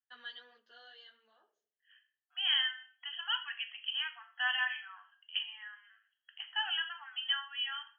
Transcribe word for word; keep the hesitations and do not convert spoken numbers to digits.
La Manu, ¿todo bien vos? Bien, te llamaba porque te quería contar algo. Eh, estaba hablando con mi novio